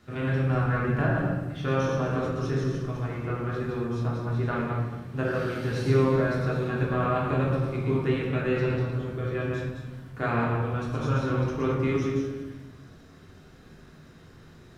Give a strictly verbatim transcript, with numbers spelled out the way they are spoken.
També és una realitat. Això sumat als processos com ha dit el regidor Salma Giralba de rehabilitació que s'ha donat a la banca doncs dificulta i impedeix en moltes ocasions que algunes persones i alguns col·lectius